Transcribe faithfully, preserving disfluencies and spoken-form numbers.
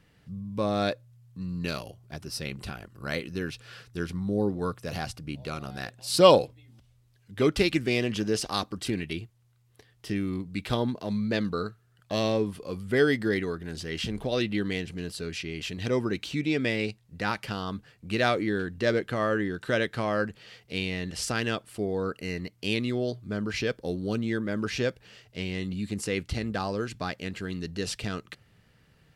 but no at the same time, right? There's there's more work that has to be done on that. So go take advantage of this opportunity to become a member of a very great organization, Quality Deer Management Association. Head over to Q D M A dot com, get out your debit card or your credit card, and sign up for an annual membership, a one-year membership, and you can save ten dollars by entering the discount